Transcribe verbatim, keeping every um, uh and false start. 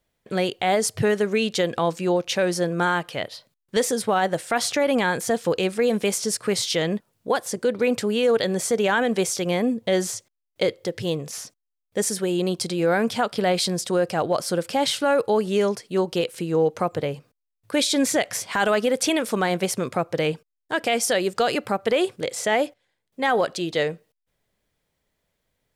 as per the region of your chosen market. This is why the frustrating answer for every investor's question, what's a good rental yield in the city I'm investing in, is it depends. This is where you need to do your own calculations to work out what sort of cash flow or yield you'll get for your property. Question six, how do I get a tenant for my investment property? Okay, so you've got your property, let's say. Now what do you do?